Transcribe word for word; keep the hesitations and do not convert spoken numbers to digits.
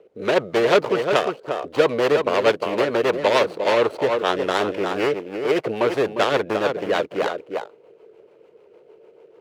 میں بے حد خوش تھا جب میرے باورچی نے میرے باس اور اس کے خاندان کے لیے ایک مزیدار ڈنر تیار کیا